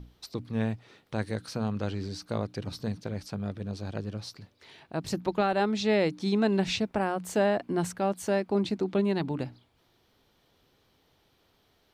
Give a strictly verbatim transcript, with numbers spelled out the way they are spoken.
postupně, tak jak se nám daří získávat ty rostliny, které chceme, aby na zahradě rostly. Předpokládám, že tím naše práce na Skalce končit úplně nebude.